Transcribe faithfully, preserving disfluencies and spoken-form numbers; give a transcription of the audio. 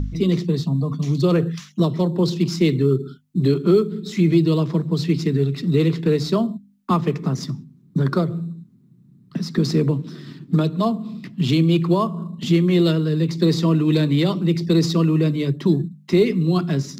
une expression. Donc, vous aurez la forme postfixée de, de E suivie de la forme postfixée de l'expression affectation. D'accord? Est-ce que c'est bon? Maintenant, j'ai mis quoi? J'ai mis l'expression l'oulania, l'expression l'oulania tout T moins S.